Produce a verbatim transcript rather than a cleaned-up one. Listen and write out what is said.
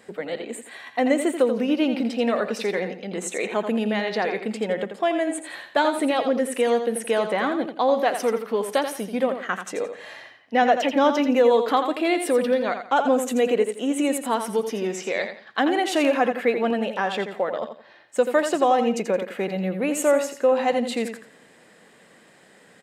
Kubernetes. And this is the leading container orchestrator in the industry, helping you manage out your container deployments, balancing out when to scale up and scale down, and all of that sort of cool stuff so you don't have to. Now that technology can get a little complicated, so we're doing our utmost to make it as easy as possible to use here. I'm going to show you how to create one in the Azure portal. So first of all, I need to go to create a new resource. Go ahead and choose